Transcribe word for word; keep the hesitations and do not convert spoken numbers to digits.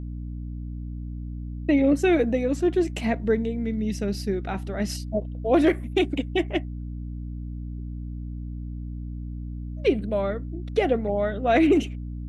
They also they also just kept bringing me miso soup after I stopped ordering it. Needs more. Get her more. Like